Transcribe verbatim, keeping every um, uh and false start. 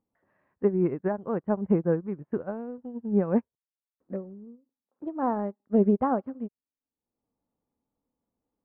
Tại vì đang ở trong thế giới bỉm sữa nhiều ấy. Đúng. Nhưng mà bởi vì tao ở trong thế